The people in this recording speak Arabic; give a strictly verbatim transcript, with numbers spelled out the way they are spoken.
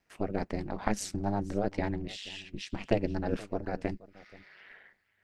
وارجع تاني، او حاسس ان انا دلوقتي يعني مش مش محتاج ان انا الف وارجع تاني.